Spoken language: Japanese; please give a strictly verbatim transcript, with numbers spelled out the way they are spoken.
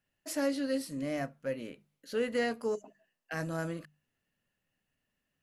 最初ですね、やっぱり。それで、こう、あの、アメリカ